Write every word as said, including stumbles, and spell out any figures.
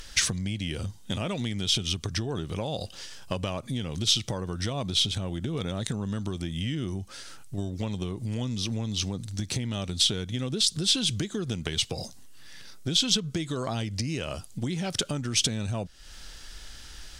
from media, and I don't mean this as a pejorative at all, about, you know, this is part of our job, this is how we do it. And I can remember that you were one of the ones ones that came out and said, you know, this this is bigger than baseball. This is a bigger idea. We have to understand how